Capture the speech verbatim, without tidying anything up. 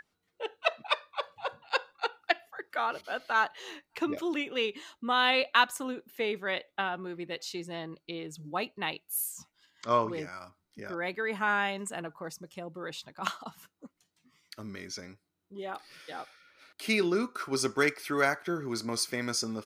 I forgot about that completely. Yeah. My absolute favorite uh, movie that she's in is White Nights. Oh, with yeah. yeah. Gregory Hines and, of course, Mikhail Baryshnikov. Amazing. Yeah, yeah. Key Luke was a breakthrough actor who was most famous in the